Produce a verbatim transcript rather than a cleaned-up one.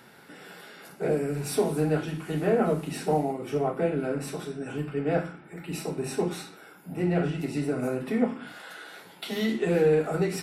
Euh, sources d'énergie primaire qui sont, je rappelle, les sources d'énergie primaire qui sont des sources d'énergie qui existent dans la nature, qui, euh, en